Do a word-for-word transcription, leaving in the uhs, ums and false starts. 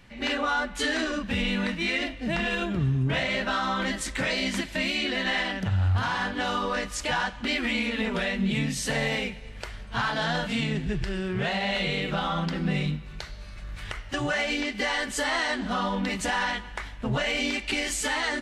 We want to be with you. Rave on, it's a crazy feeling, and I know it's got me reeling when you say I love you. Rave on to me. The way you dance and hold me tight, the way you kiss and